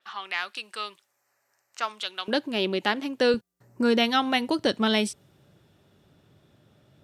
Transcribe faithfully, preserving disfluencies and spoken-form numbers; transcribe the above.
hòn đảo Kiên Cường. Trong trận động đất ngày mười tám tháng tư, người đàn ông mang quốc tịch Malaysia